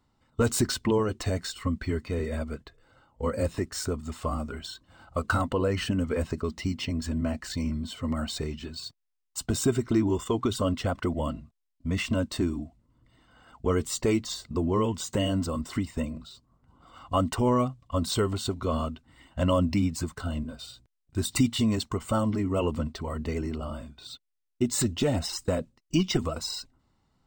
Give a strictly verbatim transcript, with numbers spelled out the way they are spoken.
Let's explore a text from Pirkei Avot, or Ethics of the Fathers, a compilation of ethical teachings and maxims from our sages. Specifically, we'll focus on Chapter one, Mishnah two, where it states the world stands on three things: on Torah, on service of God, and on deeds of kindness. This teaching is profoundly relevant to our daily lives. It suggests that each of us